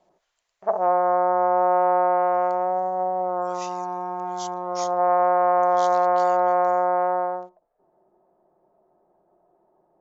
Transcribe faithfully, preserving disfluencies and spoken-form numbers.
скучно.